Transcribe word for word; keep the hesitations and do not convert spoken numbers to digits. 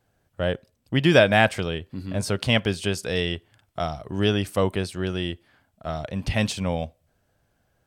right? We do that naturally. Mm-hmm. And so camp is just a uh, really focused, really uh, intentional